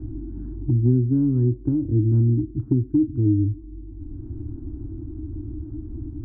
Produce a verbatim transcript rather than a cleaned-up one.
Gyoza, raita, and naan susu gayu.